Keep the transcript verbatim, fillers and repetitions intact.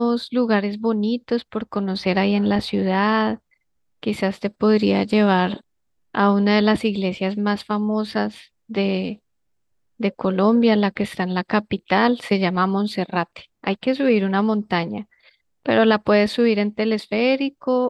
lugares bonitos por conocer ahí en la ciudad. Quizás te podría llevar a una de las iglesias más famosas de, de Colombia, la que está en la capital, se llama Monserrate. Hay que subir una montaña, pero la puedes subir en telesférico